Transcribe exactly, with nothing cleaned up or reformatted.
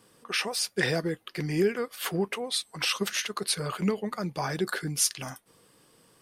Das Obergeschoss beherbergt Gemälde, Fotos und Schriftstücke zur Erinnerung an beide Künstler.